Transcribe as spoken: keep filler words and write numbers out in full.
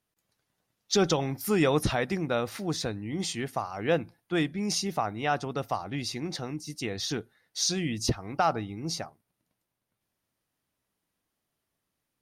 这种自由裁定的复审允许法院对宾夕法尼亚州的法律形成及解释施予强大的影响。